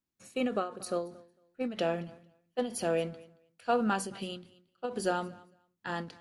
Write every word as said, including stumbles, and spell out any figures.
phenobarbital, primidone, phenytoin, carbamazepine, clobazam, and